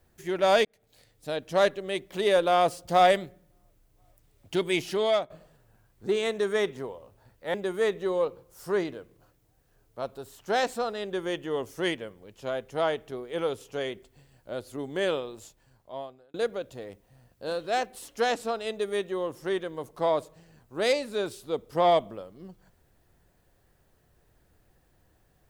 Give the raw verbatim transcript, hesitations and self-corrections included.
if you like. So I tried to make clear last time, to be sure, the individual, individual freedom. But the stress on individual freedom, which I tried to illustrate uh, through Mills on liberty, uh, that stress on individual freedom, of course, raises the problem